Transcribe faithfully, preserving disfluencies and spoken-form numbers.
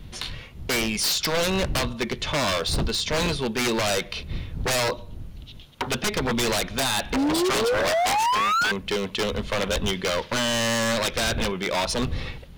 a string of the guitar. So the strings will be like, well, the pickup will be like that. If the strings were like in front of it, and you go like that, and it would be awesome.